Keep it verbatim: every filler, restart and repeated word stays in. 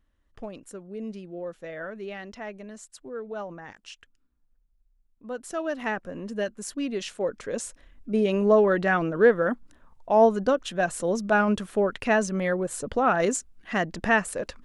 points of windy warfare, the antagonists were well matched. But so it happened that the Swedish fortress, being lower down the river, all the Dutch vessels bound to Fort Casimir with supplies had to pass it.